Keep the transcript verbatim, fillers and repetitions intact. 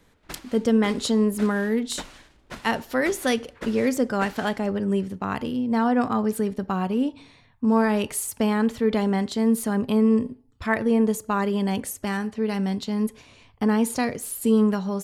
the dimensions merge. At first, like years ago, I felt like I wouldn't leave the body. Now I don't always leave the body. More I expand through dimensions. So I'm in partly in this body and I expand through dimensions and I start seeing the whole